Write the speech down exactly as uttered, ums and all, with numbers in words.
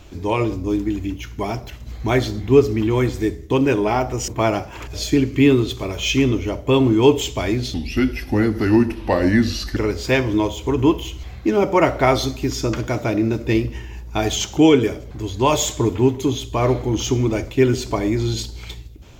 dólares em dois mil e vinte e quatro, mais de dois milhões de toneladas para as Filipinas, para a China, o Japão e outros países. São cento e quarenta e oito países que recebem os nossos produtos e não é por acaso que Santa Catarina tem a escolha dos nossos produtos para o consumo daqueles países,